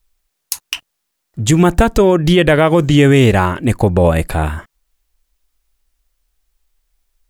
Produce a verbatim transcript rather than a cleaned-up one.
Jumatatu ndiendaga gũthiĩ wĩra nĩ kũmboeka.